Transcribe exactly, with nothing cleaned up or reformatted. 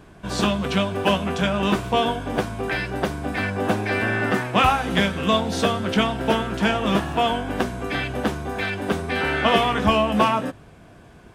Some jump on the telephone. When I get lonesome, I jump on the telephone. I wanna call my